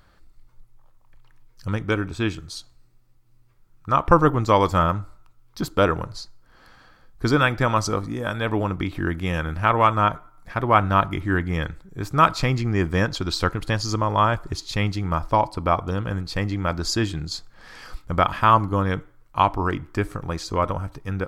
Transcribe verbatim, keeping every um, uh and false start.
I make better decisions. Not perfect ones all the time, just better ones. Because then I can tell myself, yeah, I never want to be here again. And how do I not, how do I not get here again? It's not changing the events or the circumstances of my life. It's changing my thoughts about them and then changing my decisions about how I'm going to operate differently so I don't have to end up